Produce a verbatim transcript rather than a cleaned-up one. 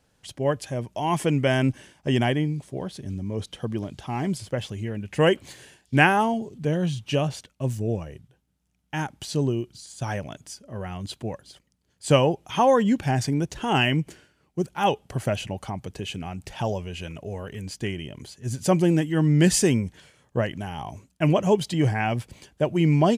Sports have often been a uniting force in the most turbulent times, especially here in Detroit. Now there's just a void, absolute silence around sports. So how are you passing the time without professional competition on television or in stadiums? Is it something that you're missing right now? And what hopes do you have that we might